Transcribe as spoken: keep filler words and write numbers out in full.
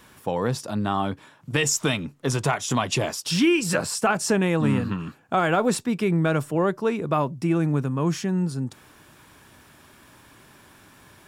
forest, and now this thing is attached to my chest. Jesus, that's an alien. Mm-hmm. All right, I was speaking metaphorically about dealing with emotions and...